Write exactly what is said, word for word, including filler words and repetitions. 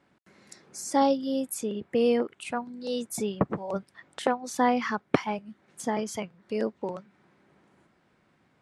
西醫治標，中醫治本，中西合併製成標本